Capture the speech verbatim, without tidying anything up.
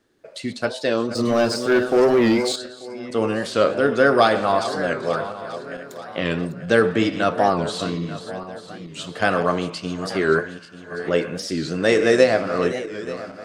two touchdowns in the last three or four weeks. Throwing in, so they're they're riding Austin Ekeler, and they're beating up on some some kind of rummy teams here late in the season. They they they haven't really